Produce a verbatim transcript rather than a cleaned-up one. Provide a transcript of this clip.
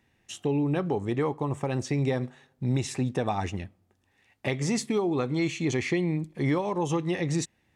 stolu nebo videokonferencingem myslíte vážně. Existují levnější řešení? Jo, rozhodně existují.